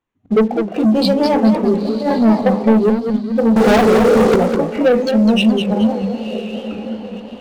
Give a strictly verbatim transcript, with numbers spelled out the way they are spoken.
Le couple dégénère dans des gouvernements orgueilleux, comme la population en changement.